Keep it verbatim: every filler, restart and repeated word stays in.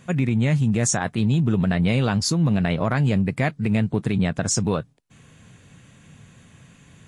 Dirinya hingga saat ini belum menanyai langsung mengenai orang yang dekat dengan putrinya tersebut.